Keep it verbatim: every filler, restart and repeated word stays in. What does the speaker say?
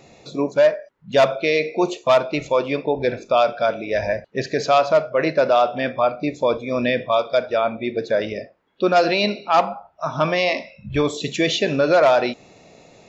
मसरूफ है, जबकि कुछ भारतीय फौजियों को गिरफ्तार कर लिया है। इसके साथ साथ बड़ी तादाद में भारतीय फौजियों ने भागकर जान भी बचाई है। तो नाजरीन, अब हमें जो सिचुएशन नज़र आ रही